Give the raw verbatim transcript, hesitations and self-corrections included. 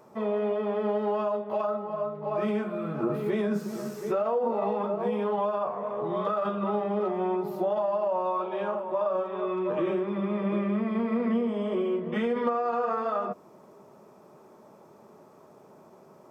وقدر في السرد واعملوا صالحا إني بما